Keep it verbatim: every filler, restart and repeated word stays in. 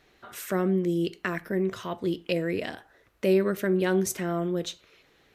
from the Akron-Copley area. They were from Youngstown, which